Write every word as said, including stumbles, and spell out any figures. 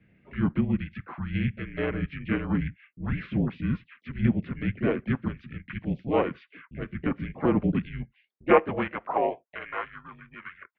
of your ability to create and manage and generate resources to be able to make that difference in people's lives. And I think that's incredible that you got the wake-up call and now you're really living it.